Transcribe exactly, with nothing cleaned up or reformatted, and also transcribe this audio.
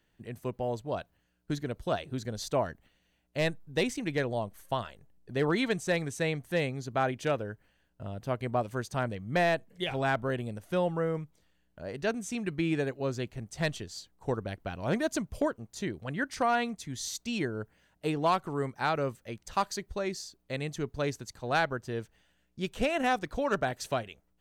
in football is what? Who's going to play? Who's going to start? And they seem to get along fine. They were even saying the same things about each other, uh, talking about the first time they met, yeah. collaborating in the film room. Uh, it doesn't seem to be that it was a contentious quarterback battle. I think that's important, too. When you're trying to steer a locker room out of a toxic place and into a place that's collaborative, you can't have the quarterbacks fighting.